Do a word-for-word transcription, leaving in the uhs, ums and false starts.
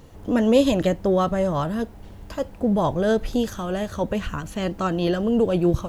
มันไม่เห็นแก่ตัวไปหรอถ้าถ้ากูบอกเลิกพี่เขาแล้วเขาไปหาแฟนตอนนี้แล้วมึงดูอายุเขา